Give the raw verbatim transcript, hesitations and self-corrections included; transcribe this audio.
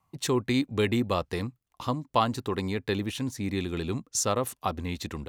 Chhoti buddy Baatein, ഹം പാഞ്ച് തുടങ്ങിയ television സീരിയലുകളിലും Saraf അഭിനയിച്ചിട്ടുണ്ട്.